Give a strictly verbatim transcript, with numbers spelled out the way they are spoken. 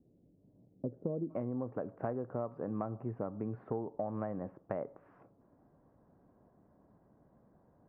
Exotic animals like tiger cubs and monkeys are being sold online as pets.